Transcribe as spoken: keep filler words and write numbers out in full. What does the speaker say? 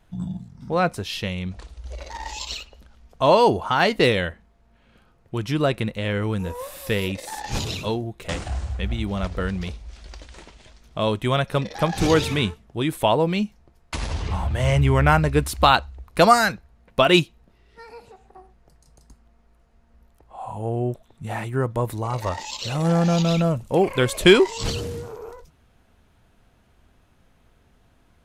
Well, that's a shame. Oh, hi there. Would you like an arrow in the face? Okay. Maybe you want to burn me. Oh, do you want to come come towards me? Will you follow me? Oh, man, you are not in a good spot. Come on, buddy. Oh, yeah, you're above lava. No, no, no, no, no. Oh, there's two?